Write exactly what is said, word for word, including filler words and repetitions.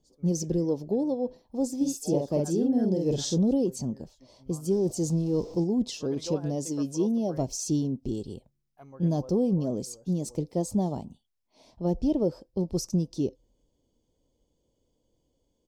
Не взбрело в голову возвести Академию на вершину рейтингов, сделать из нее лучшее учебное заведение во всей империи. На то имелось несколько оснований. Во-первых, выпускники